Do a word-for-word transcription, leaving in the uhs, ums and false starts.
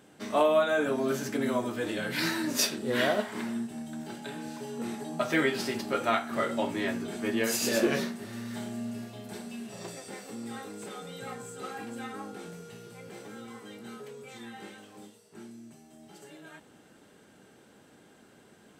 Oh, I know. Well, this is going to go on the video. Yeah. I think we just need to put that quote on the end of the video. Yeah.